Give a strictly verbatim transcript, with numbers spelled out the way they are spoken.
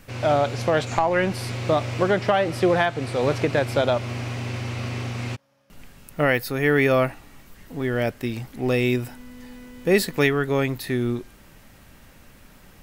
uh, as far as tolerance, but we're gonna try it and see what happens. So let's get that set up. All right, so here we are. We are at the lathe. Basically, we're going to